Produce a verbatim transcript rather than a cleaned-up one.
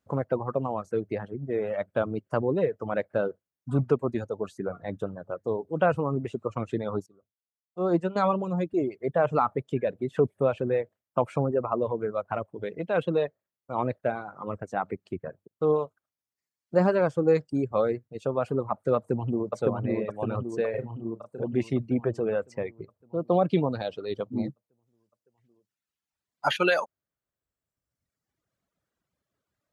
এরকম একটা ঘটনাও আছে ঐতিহাসিক, যে একটা মিথ্যা বলে তোমার একটা যুদ্ধ প্রতিহত করছিলেন একজন নেতা, তো ওটা আসলে অনেক বেশি প্রশংসনীয় হয়েছিল। তো এই জন্য আমার মনে হয় কি, এটা আসলে আপেক্ষিক আর কি, সত্য আসলে সবসময় যে ভালো হবে বা খারাপ হবে এটা আসলে অনেকটা আমার কাছে আপেক্ষিক আর কি। তো দেখা যাক আসলে কি হয়। এসব আসলে ভাবতে ভাবতে বন্ধু বুঝছো মানে মনে হচ্ছে বেশি ডিপে চলে যাচ্ছে আর কি। তো তোমার কি মনে হয় আসলে এইসব নিয়ে? আসলে